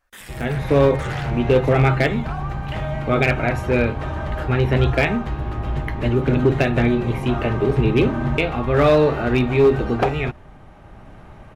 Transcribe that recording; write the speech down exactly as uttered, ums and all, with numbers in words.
Kan, so bila korang makan, korang akan dapat rasa kemanisan ikan dan juga kelembutan daging isi ikan tu sendiri. Okay, overall uh, review untuk burger ni